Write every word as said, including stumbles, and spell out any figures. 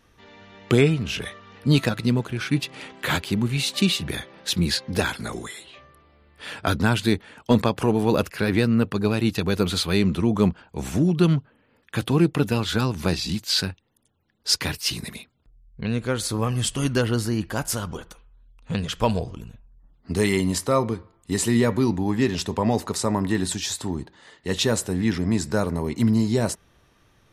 Пейн же никак не мог решить, как ему вести себя с мисс Дарнауэй. Однажды он попробовал откровенно поговорить об этом со своим другом Вудом, который продолжал возиться с картинами. «Мне кажется, вам не стоит даже заикаться об этом. Они ж помолвлены». «Да я и не стал бы, если я был бы уверен, что помолвка в самом деле существует. Я часто вижу мисс Дарнауэй, и мне ясно,